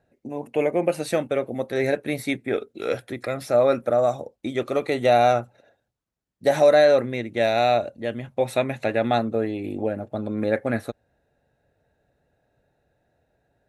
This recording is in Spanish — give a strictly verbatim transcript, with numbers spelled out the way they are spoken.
Me gustó la conversación, pero como te dije al principio, yo estoy cansado del trabajo y yo creo que ya, ya es hora de dormir. Ya, ya mi esposa me está llamando y bueno, cuando me mire con eso